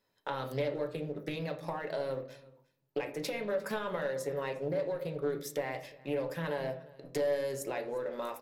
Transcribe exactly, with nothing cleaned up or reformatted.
um, networking, being a part of like the Chamber of Commerce and like networking groups that, you know, kind of does like word of mouth